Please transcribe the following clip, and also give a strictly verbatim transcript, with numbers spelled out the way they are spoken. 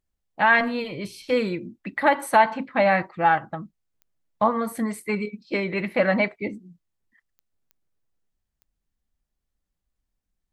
Yani şey birkaç saat hep hayal kurardım. Olmasını istediğim şeyleri falan hep göz